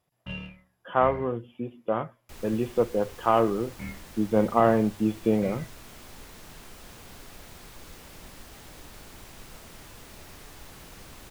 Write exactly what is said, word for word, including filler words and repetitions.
Carroll's sister, Elizabeth Carroll, is an R and B singer.